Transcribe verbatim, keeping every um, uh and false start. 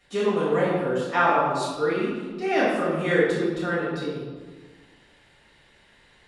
Gentleman Ranker's out on the spree, damn from here to eternity.